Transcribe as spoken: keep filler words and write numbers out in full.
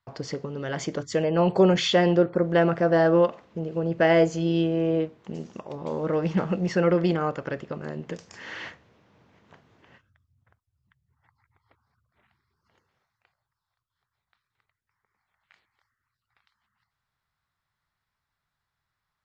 secondo me la situazione, non conoscendo il problema che avevo, quindi con i pesi ho rovina- mi sono rovinata praticamente.